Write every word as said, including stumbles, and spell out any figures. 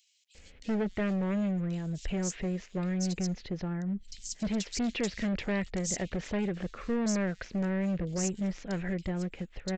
He looked down longingly on the pale face lying against his arm, and his features contracted at the sight of the cruel marks marring the whiteness of her delicate thread.